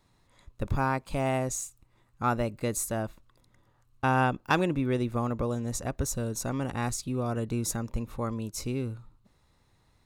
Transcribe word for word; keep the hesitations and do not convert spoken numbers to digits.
the podcast, all that good stuff. Um, I'm going to be really vulnerable in this episode, so I'm going to ask you all to do something for me too.